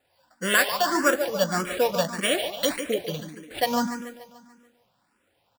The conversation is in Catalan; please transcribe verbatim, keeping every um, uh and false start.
L'acte d'obertura del sobre tres és públic.